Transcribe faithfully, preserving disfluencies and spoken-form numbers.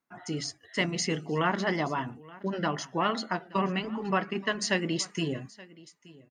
absis semicirculars a llevant, un dels quals actualment convertit en sagristia.